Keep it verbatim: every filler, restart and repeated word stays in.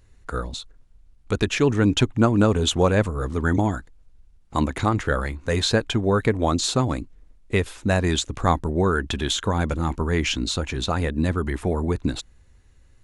girls. But the children took no notice whatever of the remark. On the contrary, they set to work at once sewing, if that is the proper word to describe an operation such as I had never before witnessed.